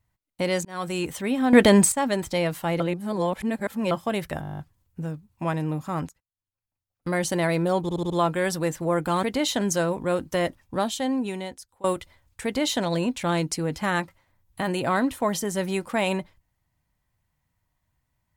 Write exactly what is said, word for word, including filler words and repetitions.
It is now the three hundred seventh day of fighting, the one in Luhansk. Mercenary mill bloggers with war-gone traditionzo wrote that Russian units, quote, traditionally tried to attack, and the armed forces of Ukraine